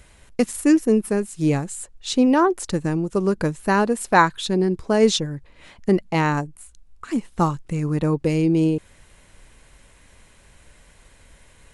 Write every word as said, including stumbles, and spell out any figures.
If Susan says yes, she nods to them with a look of satisfaction and pleasure and adds, "I thought they would obey me."